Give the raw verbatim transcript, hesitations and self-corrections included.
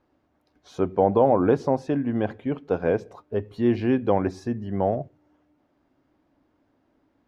Cependant, l'essentiel du mercure terrestre est piégé dans les sédiments.